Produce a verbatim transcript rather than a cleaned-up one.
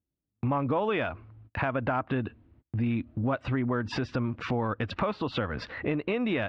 Mongolia have adopted the What Three Word system for its postal service. In India,